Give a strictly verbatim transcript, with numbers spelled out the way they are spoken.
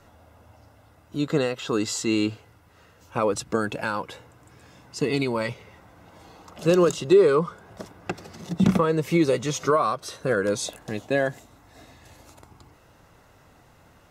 you can actually see how it's burnt out. So anyway, then what you do is you find the fuse I just dropped. There it is, right there.